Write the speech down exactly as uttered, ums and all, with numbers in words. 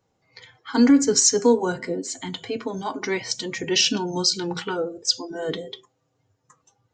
Hundreds of civil workers and people not dressed in traditional Muslim clothes were murdered.